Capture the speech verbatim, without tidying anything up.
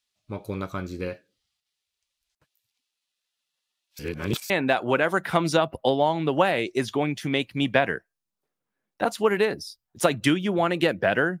まあこんな感じで。And that whatever comes up along the way is going to make me better. That's what it is. It's like, do you want to get better?